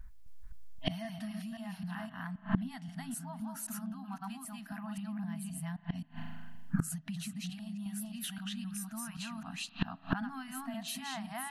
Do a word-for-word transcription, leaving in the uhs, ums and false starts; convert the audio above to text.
«Это верно!» — медленно и словно с трудом ответил король Юназия. «Запечатление слишком неустойчиво. Оно истончает